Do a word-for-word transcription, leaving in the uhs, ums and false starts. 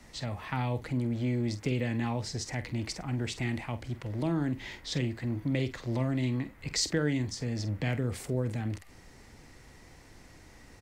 So how can you use data analysis techniques to understand how people learn so you can make learning experiences better for them?